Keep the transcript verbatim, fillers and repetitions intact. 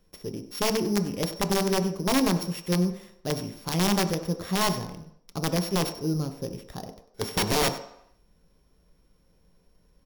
für die C D U, die S P D oder die Grünen zu stimmen, weil sie Feinde der Türkei seien. Aber das lässt Ömer völlig kalt. Ist verwirrt.